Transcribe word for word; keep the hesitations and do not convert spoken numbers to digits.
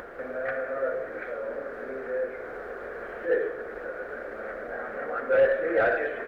I just